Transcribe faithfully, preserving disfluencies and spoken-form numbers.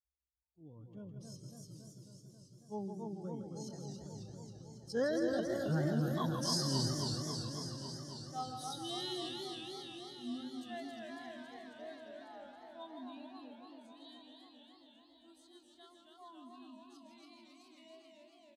我正喜，风味香，真的很好吃。老师，你在这里，凤梨果汁，不是香凤梨。